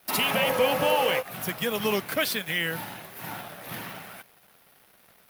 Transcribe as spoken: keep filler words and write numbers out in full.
Teammate Bo Bowick to get a little cushion here.